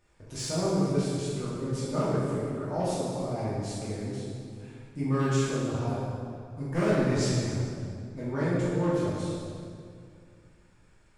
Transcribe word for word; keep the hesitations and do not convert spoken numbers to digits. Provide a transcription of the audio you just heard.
At the sound of this disturbance, another figure, also clad in skins, emerged from the hut, a gun in his hand, and ran towards us.